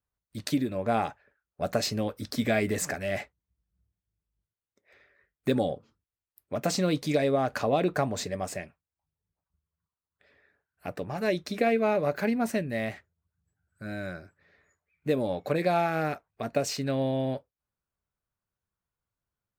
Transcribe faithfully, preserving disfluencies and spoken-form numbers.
生きるのが私の生きがいですかね。でも、私の生きがいは変わるかもしれません。あと、まだ生きがいはわかりませんね。うん。でも、これが私の